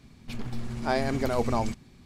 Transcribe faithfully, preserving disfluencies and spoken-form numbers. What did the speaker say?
I am going to open all